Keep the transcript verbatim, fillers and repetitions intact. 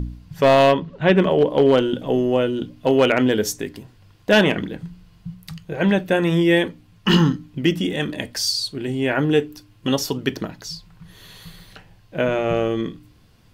فهيدا اول اول اول عمله للستيكينج. ثاني عمله، العمله الثانيه هي بي تي ام اكس، واللي هي عمله منصه بيتماكس.